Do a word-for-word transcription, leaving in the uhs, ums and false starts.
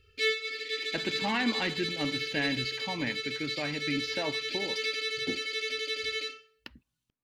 At the time, I didn't understand his comment because I had been self-taught.